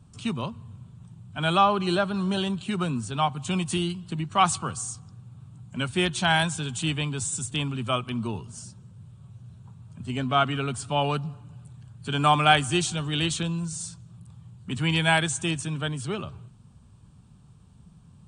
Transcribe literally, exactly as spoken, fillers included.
Cuba and allowed eleven million Cubans an opportunity to be prosperous and a fair chance at achieving the Sustainable Development Goals. Antigua and Barbuda looks forward to the normalization of relations between the United States and Venezuela.